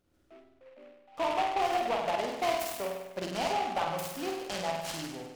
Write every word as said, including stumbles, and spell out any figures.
¿Cómo puedes guardar el texto? Primero damos clic en Archivo.